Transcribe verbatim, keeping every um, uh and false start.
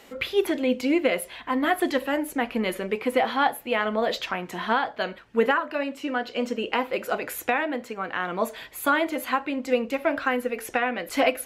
repeatedly do this, and that's a defense mechanism because it hurts the animal that's trying to hurt them. Without going too much into the ethics of experimenting on animals, scientists have been doing different kinds of experiments to explain